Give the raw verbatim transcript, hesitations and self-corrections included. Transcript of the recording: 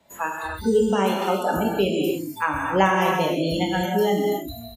พื้นใบเขาจะไม่เป็นลายแบบนี้นะคะเพื่อน